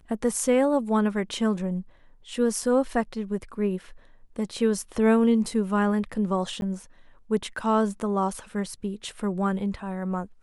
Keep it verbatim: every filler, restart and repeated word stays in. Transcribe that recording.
At the sale of one of her children, she was so affected with grief that she was thrown into violent convulsions, which caused the loss of her speech for one entire month.